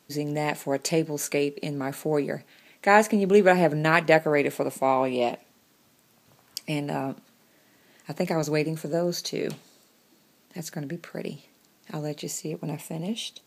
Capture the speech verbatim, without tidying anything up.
Using that for a tablescape in my foyer. Guys, can you believe it? I have not decorated for the fall yet. And uh, I think I was waiting for those two. That's going to be pretty. I'll let you see it when I finished.